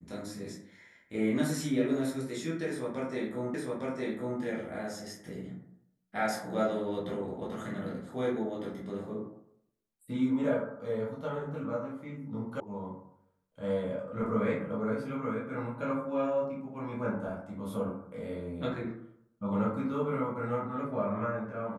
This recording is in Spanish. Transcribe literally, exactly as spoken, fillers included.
Entonces, eh, no sé si alguna vez jugaste shooters o aparte del Counter, o aparte del Counter has, este, has jugado otro, otro género de juego u otro tipo de juego. Sí, mira, eh, justamente el Battlefield nunca como, eh, lo probé, lo probé, sí lo probé, pero nunca lo he jugado tipo por mi cuenta, tipo solo. Eh, Ok. lo conozco y todo, pero, pero no, no lo he jugado, no me ha entrado